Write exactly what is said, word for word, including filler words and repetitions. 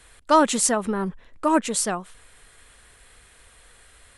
Guard yourself, man. Guard yourself.